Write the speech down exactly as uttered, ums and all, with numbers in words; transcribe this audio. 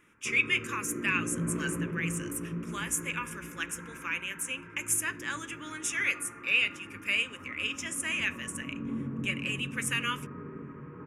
Treatment costs thousands less than braces. Plus, they offer flexible financing, accept eligible insurance, and you can pay with your H S A F S A. Get eighty percent off